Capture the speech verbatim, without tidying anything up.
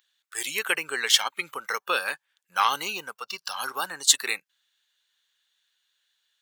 பெரிய கடைகள்ல ஷாப்பிங் பண்றப்ப நானே என்னை பத்தி தாழ்வா நினைச்சுக்கிறேன்.